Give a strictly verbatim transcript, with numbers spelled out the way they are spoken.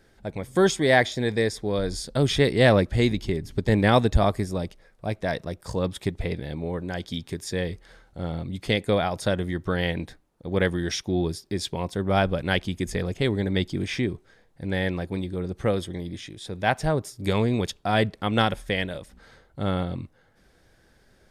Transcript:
Like my first reaction to this was, oh shit, yeah, like pay the kids. But then now the talk is like, like that, like clubs could pay them, or Nike could say, um, you can't go outside of your brand, whatever your school is, is sponsored by, but Nike could say like, hey, we're going to make you a shoe. And then like when you go to the pros, we're going to give you shoes. So that's how it's going, which I, I'm not a fan of. Um,